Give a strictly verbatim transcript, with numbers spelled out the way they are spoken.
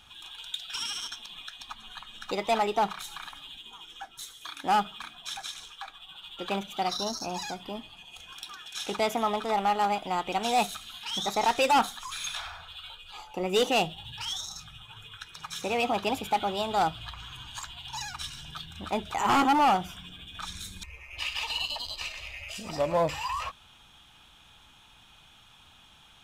Kita tema dito. No. Tú tienes que estar aquí, está aquí. Este es el momento de armar la, la pirámide. Entonces rápido. Que les dije. En serio, viejo, me tienes que estar poniendo. Ah, vamos. Vamos.